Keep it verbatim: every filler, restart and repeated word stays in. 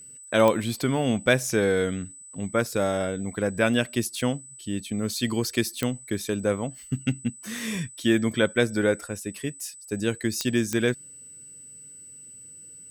Alors justement, on passe, euh, on passe à, donc à la dernière question, qui est une aussi grosse question que celle d'avant, qui est donc la place de la trace écrite. C'est-à-dire que si les élèves